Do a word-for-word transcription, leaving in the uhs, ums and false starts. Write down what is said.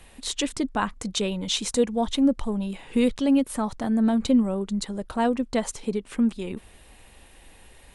drifted back to Jane as she stood watching the pony hurtling itself down the mountain road until the cloud of dust hid it from view.